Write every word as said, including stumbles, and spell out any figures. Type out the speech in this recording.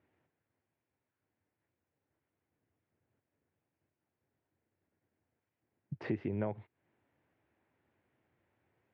Sí, sí, no.